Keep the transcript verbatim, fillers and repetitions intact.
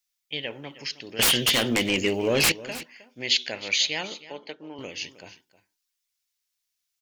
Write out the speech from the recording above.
Era una postura essencialment ideològica més que racial o tecnològica.